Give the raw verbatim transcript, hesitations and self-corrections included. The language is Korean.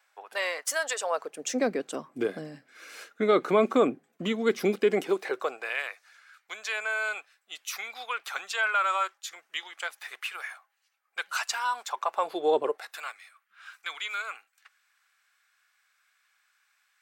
네, 지난주에 정말 그거 좀 충격이었죠. 네. 네. 그러니까 그만큼 미국의 중국 대비는 계속 될 건데 문제는 이 중국을 견제할 나라가 지금 미국 입장에서 되게 필요해요. 근데 가장 적합한 후보가 바로 베트남이에요. 근데 우리는